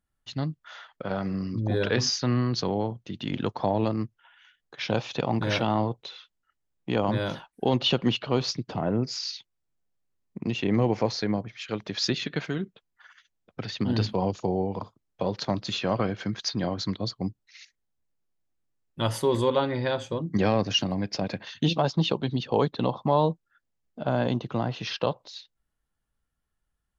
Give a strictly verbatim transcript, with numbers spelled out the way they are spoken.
rechnen. Ähm, gut Ja, essen, so die, die lokalen Geschäfte ja, angeschaut. Ja, ja, und ich habe mich größtenteils, nicht immer, aber fast immer, habe ich mich relativ sicher gefühlt. Aber ich meine, das hm. war vor bald zwanzig Jahre, fünfzehn Jahre ist um das rum. Ach so, so lange her schon? Ja, das ist schon eine lange Zeit her. Ich weiß nicht, ob ich mich heute nochmal äh, in die gleiche Stadt